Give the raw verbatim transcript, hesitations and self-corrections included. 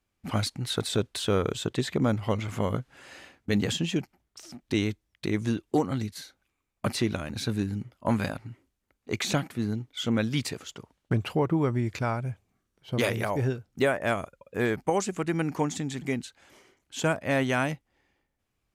præsten, så, så, så, så det skal man holde sig for øje. Men jeg synes jo, det, det er vidunderligt at tilegne sig viden om verden. Eksakt viden, som er lige til at forstå. Men tror du, at vi klarer det som ja, menneskehed? Jeg er, øh, bortset fra det med den kunstig intelligens, så er jeg